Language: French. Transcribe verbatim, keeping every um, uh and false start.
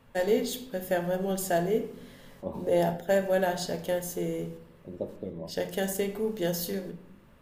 salé, je préfère vraiment le salé. Oh, Mais après, voilà, chacun ses, exactement. chacun ses goûts, bien sûr.